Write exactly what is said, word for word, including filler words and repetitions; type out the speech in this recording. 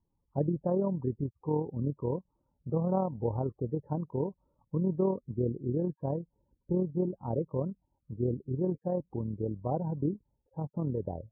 ᱟᱹᱰᱤ ᱛᱟᱭᱚᱢ ᱵᱨᱤᱴᱤᱥ ᱠᱚ ᱩᱱᱤ ᱠᱚ ᱫᱚᱦᱲᱟ ᱵᱚᱦᱟᱞ ᱠᱮᱫᱮ ᱠᱷᱟᱱ ᱠᱚ ᱩᱱᱤ ᱫᱚ ᱜᱮᱞᱤᱨᱟᱹᱞ ᱥᱟᱭ ᱯᱮᱜᱮᱞ ᱟᱨᱮ ᱠᱷᱚᱱ ᱜᱮᱞᱤᱨᱟᱹᱞ ᱥᱟᱭ ᱯᱩᱱᱜᱮᱞ ᱵᱟᱨ ᱦᱟᱹᱵᱤᱡ ᱥᱟᱥᱚᱱ ᱞᱮᱫᱟᱭ ᱾